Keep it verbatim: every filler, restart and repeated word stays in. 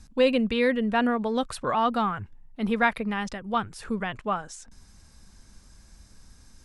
Wig and beard and venerable looks were all gone, and he recognized at once who Wrent was.